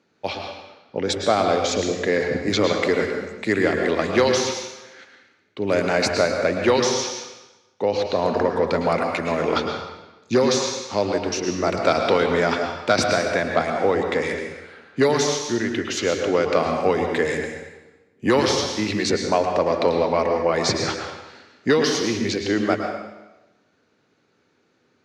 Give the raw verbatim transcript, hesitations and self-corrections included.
oh, olisi päällä, jossa lukee isolla kir- kirjaimilla jos. Tulee näistä, että jos kohta on rokote markkinoilla, jos hallitus ymmärtää toimia tästä eteenpäin oikein, jos yrityksiä tuetaan oikein, jos ihmiset malttavat olla varovaisia, jos ihmiset ymmärtävät